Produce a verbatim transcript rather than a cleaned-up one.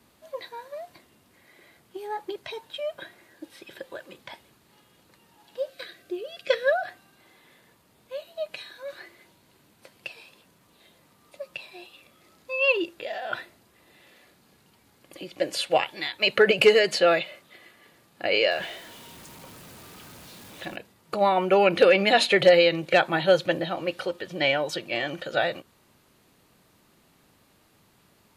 You let me pet you? Let's see if it'll let me pet. Yeah, there you go. There you go. It's okay. It's okay. There you go. He's been swatting at me pretty good, so I, I uh, kind of glommed onto him yesterday and got my husband to help me clip his nails again, because I hadn't